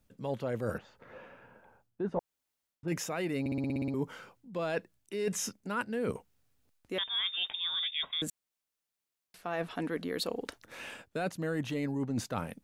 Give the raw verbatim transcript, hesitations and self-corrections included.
multiverse. This is exciting, but it's not new. Yeah. five hundred years old. That's Mary Jane Rubenstein.